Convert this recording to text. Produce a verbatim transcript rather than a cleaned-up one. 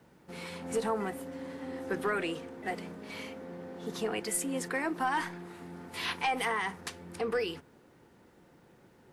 He's at home with, with Brody, but he can't wait to see his grandpa. And, uh, and Bree.